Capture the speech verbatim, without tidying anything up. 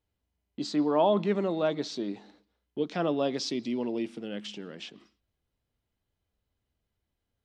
You see, we're all given a legacy. What kind of legacy do you want to leave for the next generation?